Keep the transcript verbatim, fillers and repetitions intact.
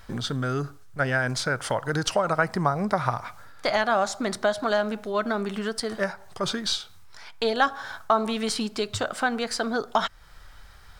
med, når jeg ansat folk, og det tror jeg, der er rigtig mange, der har. Det er der også, men spørgsmålet er, om vi bruger den, om vi lytter til det. Ja, præcis. Eller om vi, hvis vi er direktør for en virksomhed, og